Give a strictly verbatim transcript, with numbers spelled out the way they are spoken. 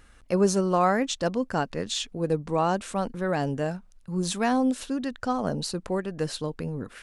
It was a large double cottage with a broad front veranda whose round fluted columns supported the sloping roof.